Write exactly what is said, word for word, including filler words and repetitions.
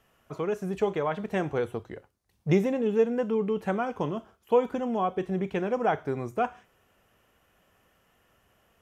sonra sizi çok yavaş bir tempoya sokuyor. Dizinin üzerinde durduğu temel konu soykırım muhabbetini bir kenara bıraktığınızda